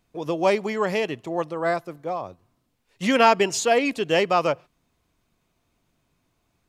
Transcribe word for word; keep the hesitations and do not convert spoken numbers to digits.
well, the way we were headed toward the wrath of God. You and I have been saved today by the